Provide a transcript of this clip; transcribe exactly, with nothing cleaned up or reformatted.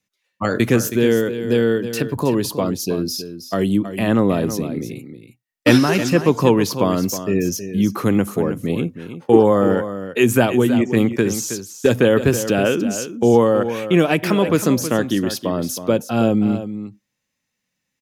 Art, because, because their, their, their, their typical, typical responses, responses are you, are you analyzing, analyzing me? me? And my and typical, my typical response, response is, you couldn't afford, afford me, me. Or, or is that is what that you what think, you this, think this a therapist, therapist does? does? Or, or, you know, I come you know, up with some snarky, snarky response, response, but um, um